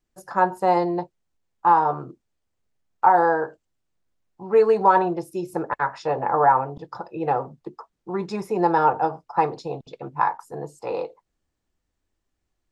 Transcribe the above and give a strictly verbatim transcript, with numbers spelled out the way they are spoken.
Wisconsin um, are really wanting to see some action around, you know, the, reducing the amount of climate change impacts in the state.